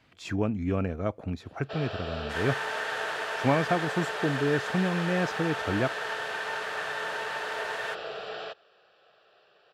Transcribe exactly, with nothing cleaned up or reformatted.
지원위원회가 공식 활동에 들어가는데요. 중앙사고수습본부의 손영래 사회전략